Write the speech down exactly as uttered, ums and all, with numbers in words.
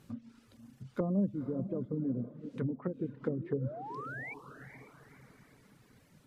刚刚是叫叫出你的 democratic culture。